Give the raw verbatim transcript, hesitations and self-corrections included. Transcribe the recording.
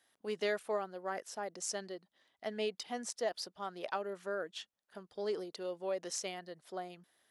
We therefore on the right side descended, and made ten steps upon the outer verge, completely to avoid the sand and flame.